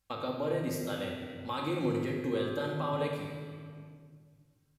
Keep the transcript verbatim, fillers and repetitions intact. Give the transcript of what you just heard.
म्हाका बरें दिसतालें मागीर म्हणजे टुवॅल्तान पावलें की